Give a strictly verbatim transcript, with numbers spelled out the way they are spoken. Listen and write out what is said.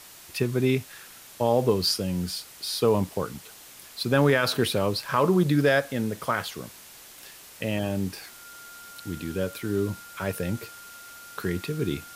activity, all those things, so important. So then we ask ourselves, how do we do that in the classroom? And we do that through, I think, creativity.